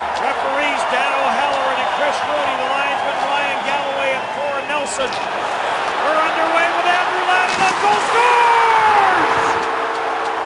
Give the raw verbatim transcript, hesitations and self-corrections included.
Referees Dan O'Halloran and Chris Rooney, the linesman Ryan Galloway and Cora Nelson are underway with Andrew Ladd, and that goal scores!